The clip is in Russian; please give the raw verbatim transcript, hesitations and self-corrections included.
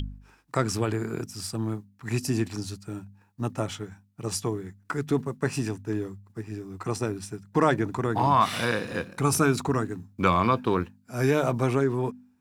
Как звали эту самую похитительницу-то Наташи Ростовой? Кто похитил-то ее? Похитил ее? Красавец. Курагин, Курагин. А, э, э, Красавец Курагин. Да, Анатоль. А я обожаю его